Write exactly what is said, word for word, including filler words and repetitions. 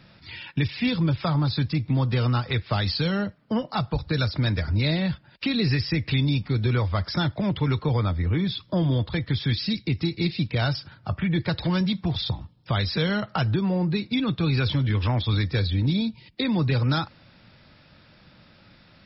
Les firmes pharmaceutiques Moderna et Pfizer ont apporté la semaine dernière que les essais cliniques de leurs vaccins contre le coronavirus ont montré que ceux-ci étaient efficaces à plus de quatre-vingt-dix pour cent. Pfizer a demandé une autorisation d'urgence aux États-Unis et Moderna